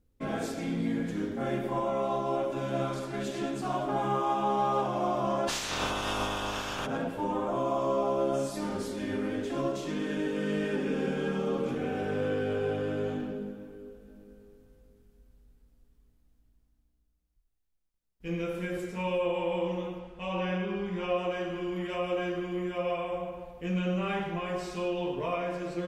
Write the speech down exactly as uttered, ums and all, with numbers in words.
Asking you to pray for all Orthodox Christians of God, and for us, your spiritual children. In the fifth tone, Alleluia, Alleluia, Alleluia. In the night my soul rises